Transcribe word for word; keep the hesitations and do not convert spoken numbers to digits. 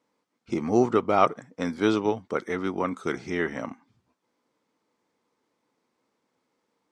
He moved about, invisible, but everyone could hear him.